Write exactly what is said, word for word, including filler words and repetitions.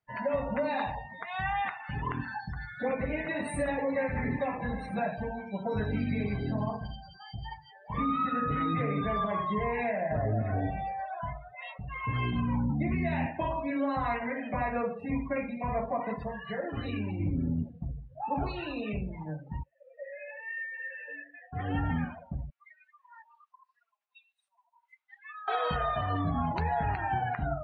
No breath. So to end this set, we're going to do something special before the D Js come. Peace to the D Js. Everybody, yeah. Give me that funky line written by those two crazy motherfuckers from Jersey. Queen.